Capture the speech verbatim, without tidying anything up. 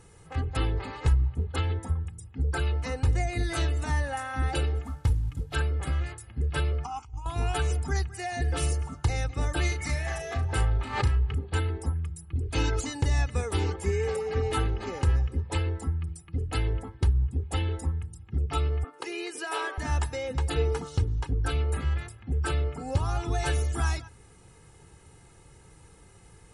And they live a life of false pretense every day, each and every day. These are the big fish who always try